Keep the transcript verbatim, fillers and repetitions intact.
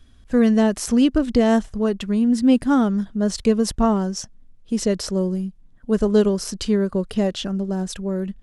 For in that sleep of death what dreams may come must give us pause, he said slowly, with a little satirical catch on the last word.